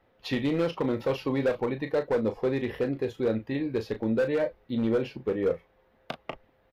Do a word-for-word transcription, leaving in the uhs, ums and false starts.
Chirinos comenzó su vida política cuando fue dirigente estudiantil de secundaria y nivel superior.